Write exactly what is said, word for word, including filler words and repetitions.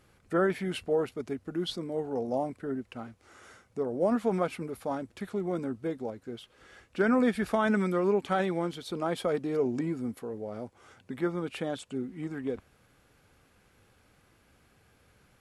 Very few spores, but they produce them over a long period of time. They're a wonderful mushroom to find, particularly when they're big like this. Generally, if you find them and they're little tiny ones, it's a nice idea to leave them for a while, to give them a chance to either get